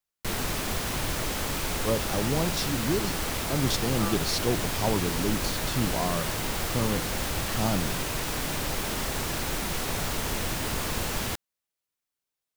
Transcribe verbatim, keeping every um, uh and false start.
But I want you to really understand and get a scope of how it relates to our current economy.